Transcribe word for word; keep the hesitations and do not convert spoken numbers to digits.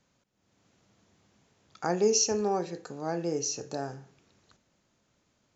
олеся новикова олеся да